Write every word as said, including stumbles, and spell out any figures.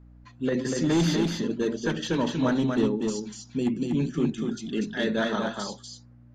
Legislation, with the exception of money bills, may be introduced in either house.